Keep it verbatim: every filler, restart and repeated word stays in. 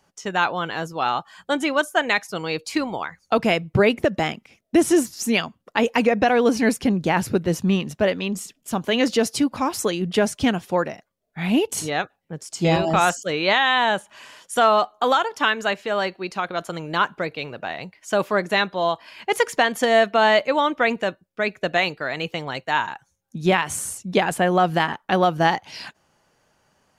to that one as well. Lindsay, what's the next one? We have two more. Okay. Break the bank. This is, you know, I, I bet our listeners can guess what this means, but it means something is just too costly. You just can't afford it. Right? Yep. It's too yes. costly. Yes. So a lot of times I feel like we talk about something not breaking the bank. So for example, it's expensive, but it won't break the break the bank or anything like that. Yes. Yes. I love that. I love that.